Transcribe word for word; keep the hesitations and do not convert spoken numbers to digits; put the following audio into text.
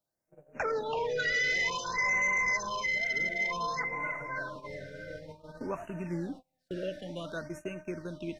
waxtu julli yi ci la tombaata bi cinq heures vingt-huit